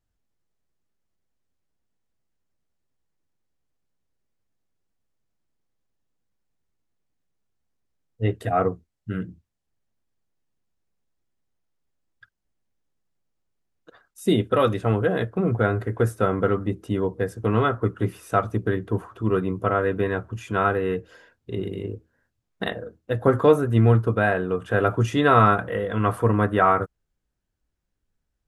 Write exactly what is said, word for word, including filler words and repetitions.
È chiaro. Mm. Sì, però diciamo che comunque anche questo è un bel obiettivo che secondo me puoi prefissarti per il tuo futuro di imparare bene a cucinare e eh, è qualcosa di molto bello, cioè la cucina è una forma di arte.